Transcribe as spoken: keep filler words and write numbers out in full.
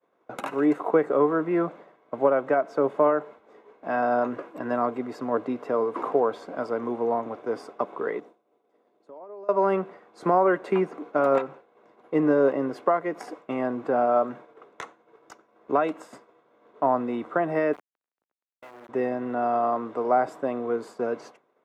a brief, quick overview of what I've got so far, um, and then I'll give you some more details, of course, as I move along with this upgrade. So auto leveling, smaller teeth uh, in the in the sprockets, and um, lights on the print head. Then um, the last thing was uh, just